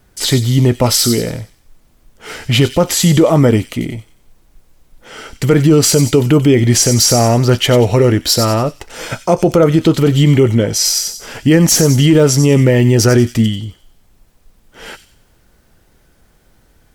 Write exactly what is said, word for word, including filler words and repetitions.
Třetí nepasuje. Že patří do Ameriky. Tvrdil jsem to v době, kdy jsem sám začal horory psát a popravdě to tvrdím dodnes, jen jsem výrazně méně zarytý.